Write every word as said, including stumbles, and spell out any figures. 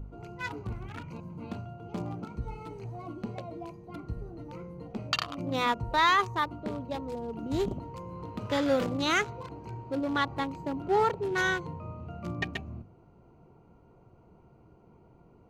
Ternyata satu jam lebih telurnya belum matang sempurna.